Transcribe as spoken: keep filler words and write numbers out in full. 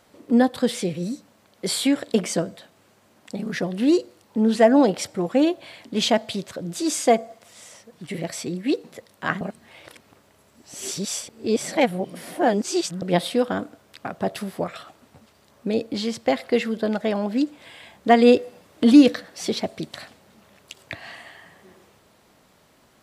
notre série sur Exode. Et aujourd'hui, nous allons explorer les chapitres dix-sept du verset huit à six. Et ce serait fun, six, bien sûr, hein, on ne va pas tout voir. Mais j'espère que je vous donnerai envie d'aller lire ces chapitres.